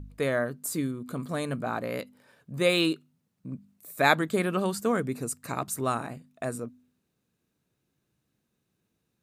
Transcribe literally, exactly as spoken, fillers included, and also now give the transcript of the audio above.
there to complain about it, they fabricated a whole story because cops lie as a